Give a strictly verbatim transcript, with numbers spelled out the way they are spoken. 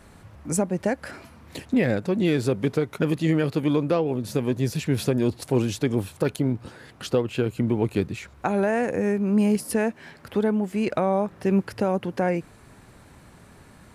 zabytek? Nie, to nie jest zabytek. Nawet nie wiem, jak to wyglądało, więc nawet nie jesteśmy w stanie odtworzyć tego w takim kształcie, jakim było kiedyś. Ale y, miejsce, które mówi o tym, kto tutaj